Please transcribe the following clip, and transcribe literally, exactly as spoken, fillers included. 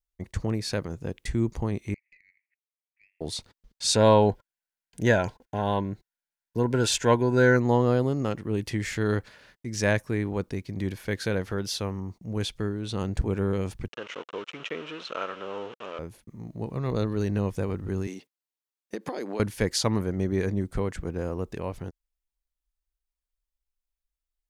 twenty-seventh at two point eight goals. So, yeah, um, a little bit of struggle there in Long Island. Not really too sure exactly what they can do to fix it. I've heard some whispers on Twitter of potential coaching changes. I don't know. Uh, I don't really know if that would really. It probably would fix some of it. Maybe a new coach would uh, let the offense